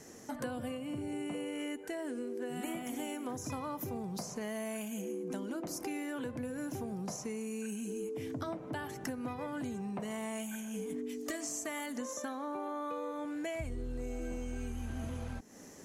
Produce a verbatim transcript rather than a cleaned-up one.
Doré de verre, les gréements s'enfonçaient dans l'obscur, le bleu foncé, embarquement lunaire de sel de sang mêlé.